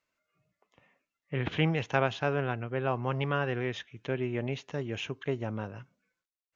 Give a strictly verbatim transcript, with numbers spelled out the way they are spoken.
El film está basado en la novela homónima del escritor y guionista Yosuke Yamada.